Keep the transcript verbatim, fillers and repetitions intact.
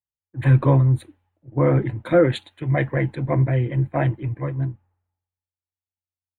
The Gonds were encouraged to migrate to Bombay and find employment.